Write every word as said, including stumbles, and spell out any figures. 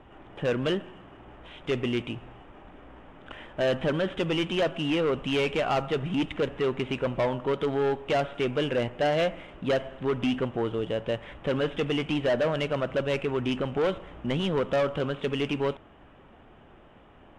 Thermal stability. Thermal stability आपकी ये होती है कि आप जब हीट करते हो किसी कंपाउंड को तो वो क्या स्टेबल रहता है या वो डीकंपोज हो जाता है। थर्मल स्टेबिलिटी ज़्यादा होने का मतलब है कि वो डीकंपोज नहीं होता, और थर्मल स्टेबिलिटी बहुत